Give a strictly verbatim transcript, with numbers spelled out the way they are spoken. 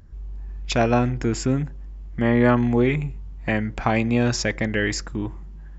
Jalan Dusun Mariam Way and Pioneer Secondary School